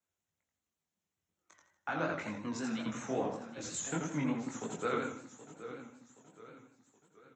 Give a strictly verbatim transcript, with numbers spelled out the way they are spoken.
Alle Erkenntnisse liegen vor, es ist fünf Minuten vor zwölf.